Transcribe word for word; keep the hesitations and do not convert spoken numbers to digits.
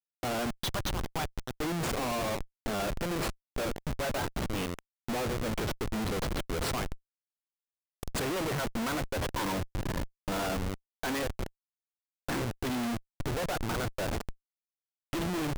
uh, much more flat ways of uh, demonstrating the web app name rather than just the users to your site. So here we have the manifest panel, um, and it, the, the web app manifest gives you